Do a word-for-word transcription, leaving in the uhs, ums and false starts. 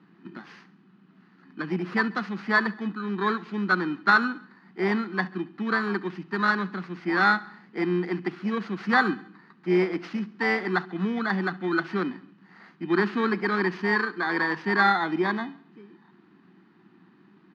Las dirigentes sociales cumplen un rol fundamental en la estructura, en el ecosistema de nuestra sociedad, en el tejido social que existe en las comunas, en las poblaciones. Y por eso le quiero agradecer, agradecer a Adriana,